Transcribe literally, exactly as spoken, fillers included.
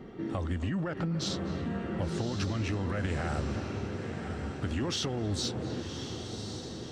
I'll give you weapons, or forge ones you already have. With your souls,